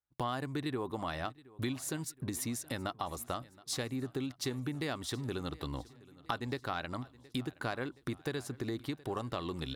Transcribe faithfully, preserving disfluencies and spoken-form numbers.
പാരമ്പര്യരോഗമായ Wilson's disease എന്ന അവസ്ഥ ശരീരത്തിൽ ചെമ്പിന്റെ അംശം നിലനിർത്തുന്നു, അതിന്റെ കാരണം ഇത് കരൾ പിത്തരസത്തിലേക്ക് പുറന്തള്ളുന്നില്ല.